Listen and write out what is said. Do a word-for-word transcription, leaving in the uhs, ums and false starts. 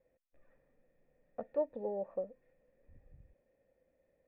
а то плохо